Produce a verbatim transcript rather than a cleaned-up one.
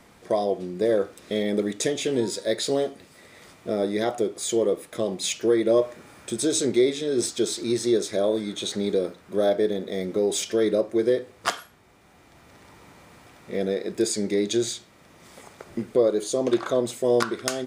problem there. And the retention is excellent. Uh, you have to sort of come straight up. To disengage it is just easy as hell. You just need to grab it and, and go straight up with it, and it, it disengages. But if somebody comes from behind